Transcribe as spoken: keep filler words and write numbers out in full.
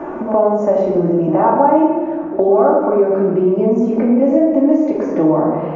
phone session with me that way, or for your convenience, you can visit the Mystic Store